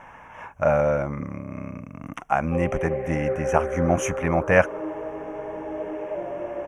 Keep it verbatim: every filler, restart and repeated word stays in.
euh, amener peut-être des, des arguments supplémentaires